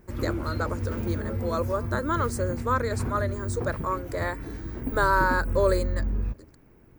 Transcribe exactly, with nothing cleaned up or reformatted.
Ja mulla on tapahtunut viimeinen puoli vuotta. Et mä oon ollut sellaisessa varjossa, mä olin ihan super ankea. Mä olin